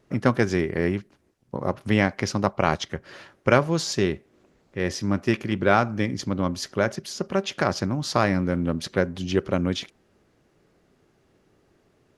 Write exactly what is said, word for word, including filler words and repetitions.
Então, quer dizer, aí vem a questão da prática. Para você eh, se manter equilibrado de- em cima de uma bicicleta, você precisa praticar. Você não sai andando de uma bicicleta do dia para a noite.